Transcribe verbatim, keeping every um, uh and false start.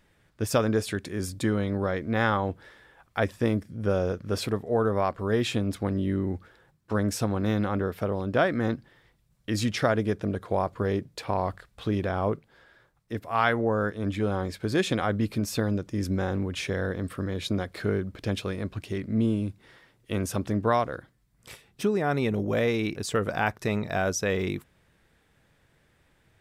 the Southern District is doing right now, I think the the sort of order of operations when you bring someone in under a federal indictment is you try to get them to cooperate, talk, plead out. If I were in Giuliani's position, I'd be concerned that these men would share information that could potentially implicate me in something broader. Giuliani, in a way, is sort of acting as a